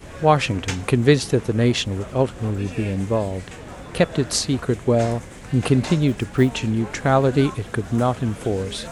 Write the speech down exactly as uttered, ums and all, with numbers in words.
Washington, convinced that the nation would ultimately be involved, kept its secret well and continued to preach a neutrality it could not enforce.